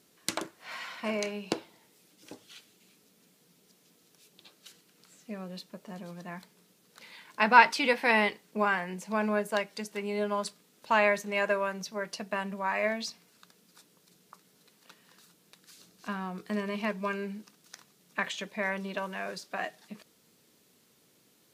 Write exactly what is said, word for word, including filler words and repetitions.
Hey. So we'll just put that over there. I bought two different ones. One was like just the needle nose pliers, and the other ones were to bend wires. Um, and then they had one extra pair of needle nose, but if